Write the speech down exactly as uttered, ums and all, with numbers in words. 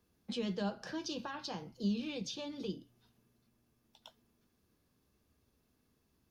觉得科技发展一日千里，